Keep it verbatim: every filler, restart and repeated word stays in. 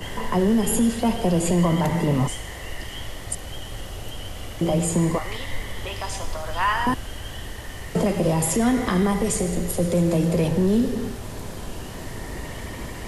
Algunas cifras que recién compartimos. setenta y cinco mil becas otorgadas. Nuestra creación a más de setenta y tres mil